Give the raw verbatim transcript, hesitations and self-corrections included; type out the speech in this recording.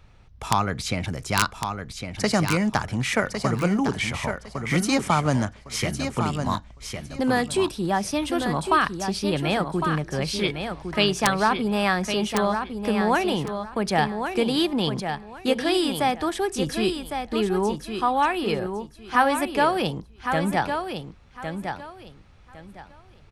Pollard 先生的家， Pollard 先生在向别人打听事儿或者问路的时候，直接发问呢，显得不礼貌。那么具体要先说什么话，其实也没有固定的格式，可以像 Robbie 那样先说 Good morning 或者 Good evening， 也可以再多说几句，例如 How are you？ How is it going？ 等等等等。